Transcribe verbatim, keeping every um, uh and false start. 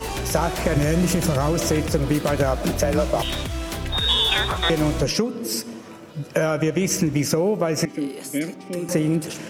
S A C eine ähnliche Voraussetzung wie bei der Appenzeller Bank. Unter Schutz. Wir wissen wieso, weil sie wertvoll sind.